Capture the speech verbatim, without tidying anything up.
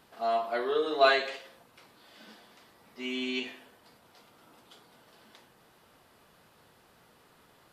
Um, I really like the